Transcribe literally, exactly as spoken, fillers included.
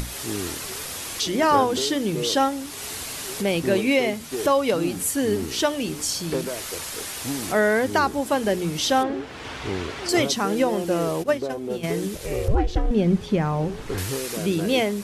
只要是女生，每个月都有一次生理期，而大部分的女生最常用的卫生棉、卫生棉条里面